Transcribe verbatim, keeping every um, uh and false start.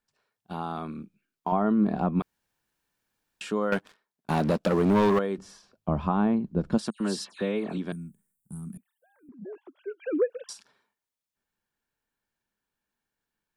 um, arm. I'm sure uh, that the renewal rates are high, that customers stay, and even um,